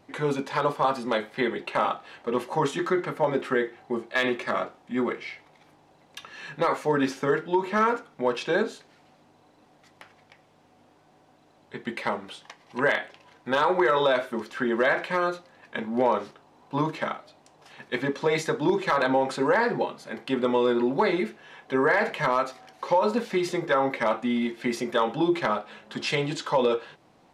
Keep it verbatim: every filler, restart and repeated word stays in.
because the Talonflats is my favorite card, but of course you could perform the trick with any card you wish. Now for the third blue card, watch this. It becomes red. Now we are left with three red cards and one blue card. If you place the blue card amongst the red ones and give them a little wave, the red card cause the facing down card, the facing down blue card, to change its color